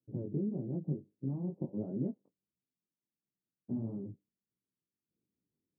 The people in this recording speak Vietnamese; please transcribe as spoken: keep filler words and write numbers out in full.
thời tiết là nó thực nó thuận lợi nhất. Ờ.